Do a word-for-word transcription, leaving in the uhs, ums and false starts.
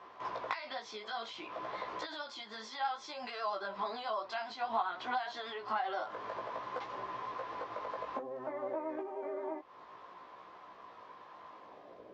爱的协奏曲，这首曲子是要献给我的朋友张秀华，祝他生日快乐。